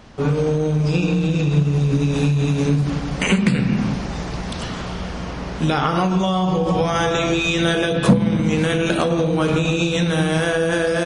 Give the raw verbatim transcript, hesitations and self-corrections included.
لعن الله الظالمين لكم من الأولين